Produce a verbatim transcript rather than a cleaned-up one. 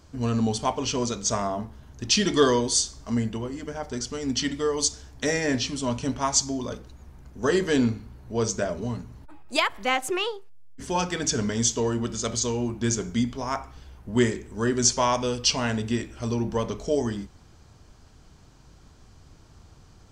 one of the most popular shows at the time. The Cheetah Girls. I mean, do I even have to explain the Cheetah Girls? And she was on Kim Possible. Like, Raven was that one. Yep, that's me. Before I get into the main story with this episode, there's a B plot with Raven's father trying to get her little brother Corey